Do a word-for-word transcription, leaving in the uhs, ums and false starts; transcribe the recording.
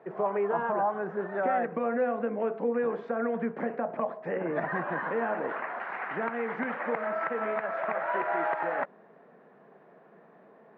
C'est formidable. Oh, monsieur Chirac. Quel bonheur de me retrouver au salon du prêt-à-porter. Et allez, j'arrive juste pour un séminaire sportif.